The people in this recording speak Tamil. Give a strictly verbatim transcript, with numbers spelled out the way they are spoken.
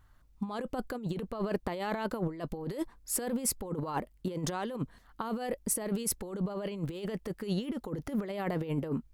மறுபக்கம் இருப்பவர் தயாராக உள்ளபோது சர்வீஸ் போடுவார், என்றாலும் அவர் சர்வீஸ் போடுபவரின் வேகத்துக்கு ஈடு கொடுத்து விளையாட வேண்டும்.